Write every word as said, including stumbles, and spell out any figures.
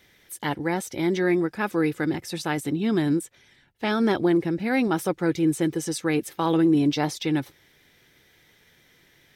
at rest and during recovery from exercise in humans found that when comparing muscle protein synthesis rates following the ingestion of